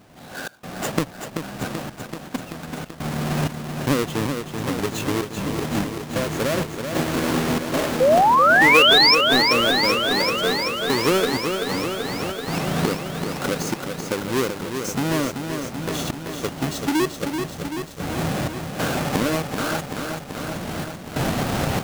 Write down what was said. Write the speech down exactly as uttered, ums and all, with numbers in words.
Красиво, красиво,